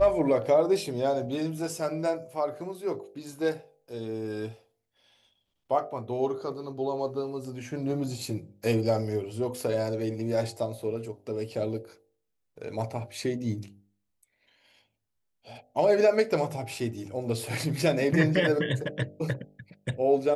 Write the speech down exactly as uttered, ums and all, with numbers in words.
Estağfurullah kardeşim, yani benim de senden farkımız yok. Biz de eee, bakma, doğru kadını bulamadığımızı düşündüğümüz için evlenmiyoruz. Yoksa yani belli bir yaştan sonra çok da bekarlık e, matah bir şey değil. Ama evlenmek de matah bir şey değil. Onu da söyleyeyim. Yani evlenince de böyle çok mutlu olacağım.